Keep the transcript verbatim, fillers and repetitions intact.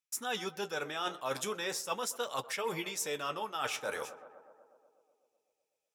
ના યુદ્ધ દરમિયાન અર્જુને સમસ્ત અક્ષૌહિણી સેનાનો નાશ કર્યો.